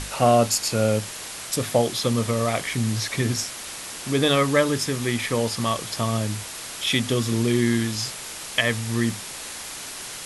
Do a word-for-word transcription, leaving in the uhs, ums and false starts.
hard to to fault some of her actions, because within a relatively short amount of time, she does lose every